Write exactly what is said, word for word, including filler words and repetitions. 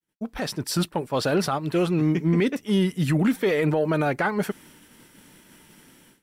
upassende tidspunkt for os alle sammen. Det var sådan midt i, i juleferien, hvor man er i gang med